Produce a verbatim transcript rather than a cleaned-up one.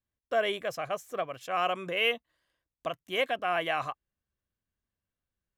सप्तत्यधिकसहस्रवर्षारम्भे प्रत्येकतायाः